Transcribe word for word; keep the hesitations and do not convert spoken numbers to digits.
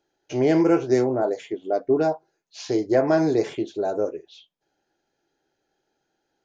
Los miembros de una legislatura se llaman legisladores.